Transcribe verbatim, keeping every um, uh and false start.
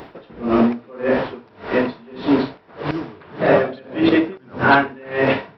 for their excellent suggestions. Um, appreciate it. And uh,